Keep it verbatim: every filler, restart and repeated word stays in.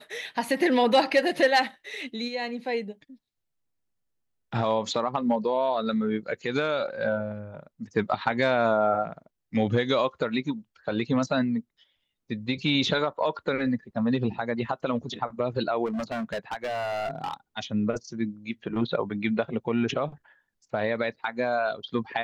حسيت الموضوع كده طلع ليه يعني فايدة. هو بصراحة الموضوع لما بيبقى كده آه، بتبقى حاجة مبهجة أكتر ليكي، بتخليكي مثلا إنك تديكي شغف أكتر إنك تكملي في الحاجة دي، حتى لو ما كنتش حاباها في الأول، مثلا كانت حاجة عشان بس بتجيب فلوس أو بتجيب دخل كل شهر، فهي بقت حاجة أسلوب حياة